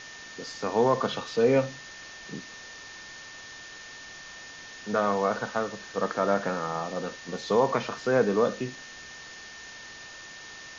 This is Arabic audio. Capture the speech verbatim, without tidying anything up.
بس هو كشخصية. ده هو آخر حاجة كنت اتفرجت عليها كان على ده، بس هو كشخصية دلوقتي